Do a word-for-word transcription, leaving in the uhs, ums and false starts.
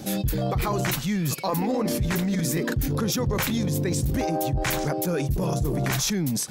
but how's it used? I mourn for your music, cause you're abused. They spit at you, rap dirty bars over your tunes.